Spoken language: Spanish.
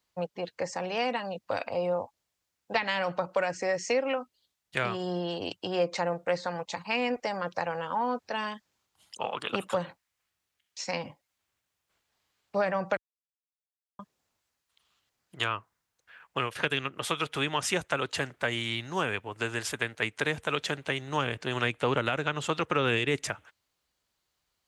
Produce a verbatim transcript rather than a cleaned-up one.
permitir que salieran y pues ellos ganaron, pues por así decirlo, yeah. y, y echaron preso a mucha gente, mataron a otra. Oh, qué y pues, sí, fueron Ya. Yeah. Bueno, fíjate que nosotros estuvimos así hasta el ochenta y nueve, pues desde el setenta y tres hasta el ochenta y nueve. Tuvimos una dictadura larga nosotros, pero de derecha.